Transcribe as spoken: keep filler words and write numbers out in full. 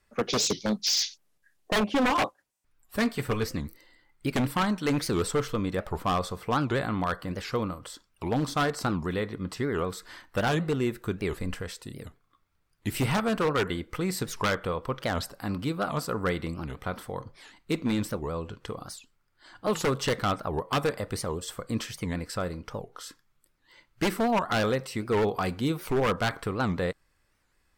participants. Thank you, Mark. Thank you for listening. You can find links to the social media profiles of Langre and Mark in the show notes, alongside some related materials that I believe could be of interest to you. If you haven't already, please subscribe to our podcast and give us a rating on your platform. It means the world to us. Also, check out our other episodes for interesting and exciting talks. Before I let you go, I give floor back to Langre.